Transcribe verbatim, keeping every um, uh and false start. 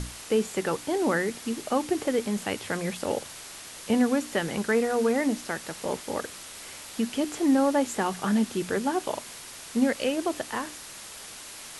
face to go inward, you open to the insights from your soul. Inner wisdom and greater awareness start to flow forth. You get to know thyself on a deeper level, and you're able to ask